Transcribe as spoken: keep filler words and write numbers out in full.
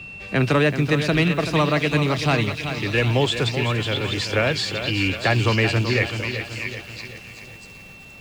Hem treballat intensament per celebrar aquest aniversari. Tindrem molts testimonis enregistrats i tants o més en directe.